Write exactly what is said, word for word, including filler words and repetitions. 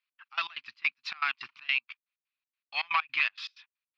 I'd like to take the time to thank all my guests